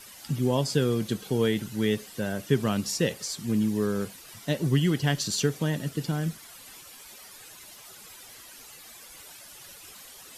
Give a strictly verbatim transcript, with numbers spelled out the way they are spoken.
you also deployed with uh, Fibron six when you were uh, were you attached to Surflant at the time?